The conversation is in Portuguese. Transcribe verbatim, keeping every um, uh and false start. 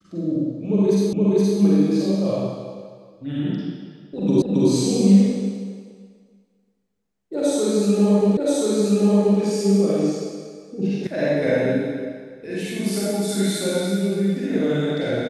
Tipo, uma vez, uma vez por mês eles soltavam. O doce, o doce sumiu e as coisas não, acon- e as coisas não aconteciam mais. É, cara. É tipo, você aconteceu histórias envolvendo interior, né, cara?